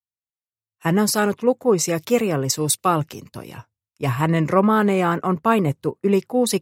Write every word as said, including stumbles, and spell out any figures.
Hän on saanut lukuisia kirjallisuuspalkintoja, ja hänen romaanejaan on painettu yli kuusikymmentä